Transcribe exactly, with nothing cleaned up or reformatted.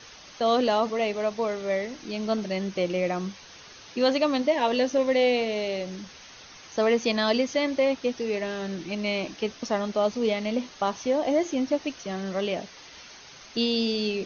todos lados por ahí para poder ver y encontré en Telegram. Y básicamente habla sobre, sobre cien adolescentes que estuvieron en el- que pasaron toda su vida en el espacio. Es de ciencia ficción en realidad. Y